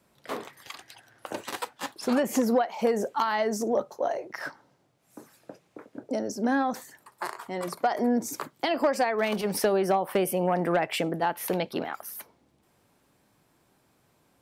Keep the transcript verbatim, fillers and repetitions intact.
So this is what his eyes look like. And his mouth, and his buttons. And of course I arrange him so he's all facing one direction, but that's the Mickey Mouse.